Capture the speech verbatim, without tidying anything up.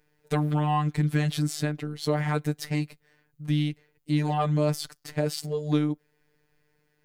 the wrong convention center, so I had to take the Elon Musk Tesla loop.